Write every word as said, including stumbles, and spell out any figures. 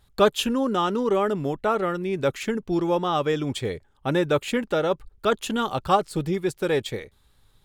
કચ્છનું નાનું રણ મોટા રણની દક્ષિણ પૂર્વમાં આવેલું છે અને દક્ષિણ તરફ કચ્છના અખાત સુધી વિસ્તરે છે.